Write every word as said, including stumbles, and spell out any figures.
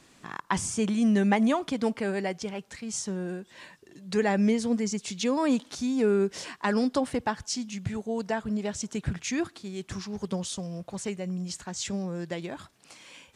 à Céline Magnan, qui est donc euh, la directrice euh, de la Maison des étudiants et qui euh, a longtemps fait partie du bureau d'Art Université Culture, qui est toujours dans son conseil d'administration euh, d'ailleurs.